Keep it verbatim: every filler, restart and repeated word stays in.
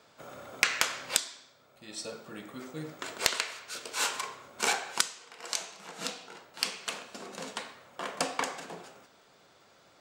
Case that pretty quickly.